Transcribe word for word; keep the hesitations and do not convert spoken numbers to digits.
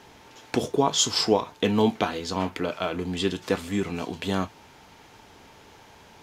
Pourquoi ce choix et non par exemple euh, le musée de Tervuren ou bien